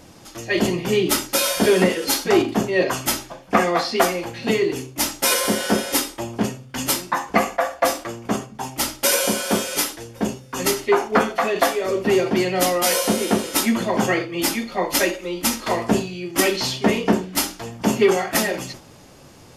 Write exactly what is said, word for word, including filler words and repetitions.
taking heed, doing it at speed, yeah. Now I see it clearly. And if it weren't for G O D, I'd be an R I P. You can't break me, you can't fake me, you can't erase me. Here I am.